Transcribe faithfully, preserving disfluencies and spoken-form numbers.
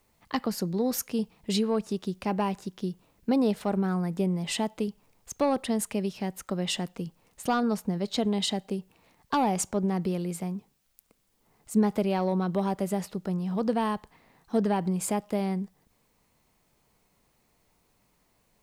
ako sú blúzky, životíky, kabátiky, menej formálne denné šaty, spoločenské vychádzkové šaty, slávnostné večerné šaty, ale aj spodná bielizeň. Z materiálov má bohaté zastúpenie hodváb, hodvábny satén,